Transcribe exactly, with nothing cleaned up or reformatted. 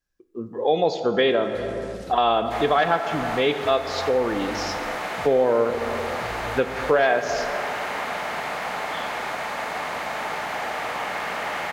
almost verbatim, um, if I have to make up stories for the press